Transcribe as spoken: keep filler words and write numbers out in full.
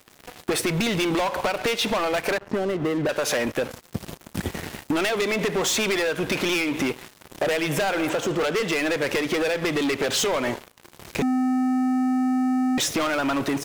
Questi building block partecipano alla creazione del data center. Non è ovviamente possibile da tutti i clienti realizzare un'infrastruttura del genere perché richiederebbe delle persone che gestionano la manutenzione